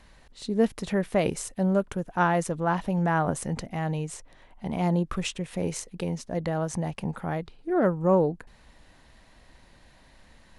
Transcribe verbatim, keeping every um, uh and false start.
She lifted her face and looked with eyes of laughing malice into Annie's, and Annie pushed her face against Idella's neck and cried, "You're a rogue."